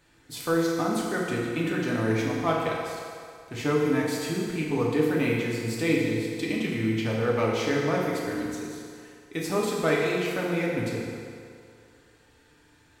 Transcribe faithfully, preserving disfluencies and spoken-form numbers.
Its first unscripted intergenerational podcast. The show connects two people of different ages and stages to interview each other about shared life experiences. It's hosted by Age Friendly Edmonton.